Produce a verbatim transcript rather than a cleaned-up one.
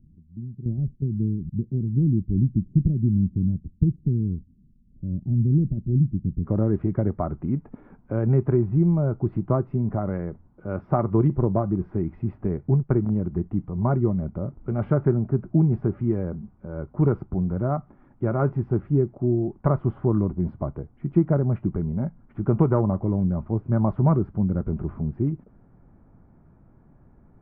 dintr-o astfel de, de orgoliu politic supradimensionat peste uh, anvelopa politică pe care are fiecare partid, uh, ne trezim uh, cu situații în care uh, s-ar dori probabil să existe un premier de tip marionetă, în așa fel încât unii să fie uh, cu răspunderea, iar alții să fie cu trasul sforilor din spate. Și cei care mă știu pe mine, știu că întotdeauna acolo unde am fost, mi-am asumat răspunderea pentru funcții,